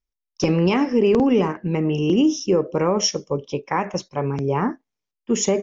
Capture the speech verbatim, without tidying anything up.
και μια γριούλα με μειλίχιο πρόσωπο και κάτασπρα μαλλιά τους